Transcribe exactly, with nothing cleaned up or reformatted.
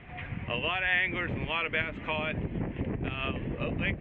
A lot of anglers and a lot of bass caught. Uh, like